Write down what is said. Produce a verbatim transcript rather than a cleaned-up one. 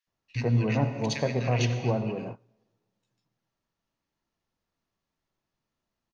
Egiten duenak bortxaketa arriskua duela.